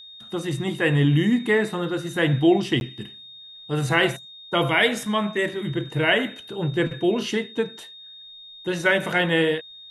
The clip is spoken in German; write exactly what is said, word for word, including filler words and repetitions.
Das ist nicht eine Lüge, sondern das ist ein Bullshitter. Also das heißt, da weiß man, der übertreibt und der bullshittet. Das ist einfach eine